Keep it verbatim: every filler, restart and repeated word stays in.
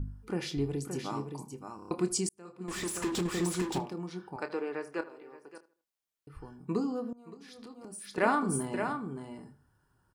Прошли в раздевалку. Прошли в раздевалку. По пути столкнувшись с каким-то мужиком, мужиком, который разговаривал по телефону. Было в нем что-то странное. странное.